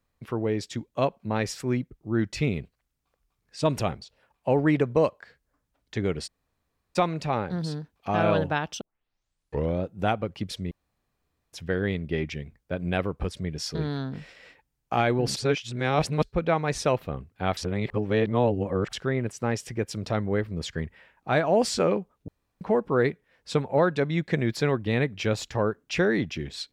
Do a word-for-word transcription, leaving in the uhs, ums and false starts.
for ways to up my sleep routine. Sometimes I'll read a book to go to sleep. Sometimes mm-hmm. I'll... The Bachelor. Uh, that book keeps me... It's very engaging. That never puts me to sleep. Mm. I will must put down my cell phone after or screen. It's nice to get some time away from the screen. I also incorporate some R W Knudsen organic Just Tart cherry juice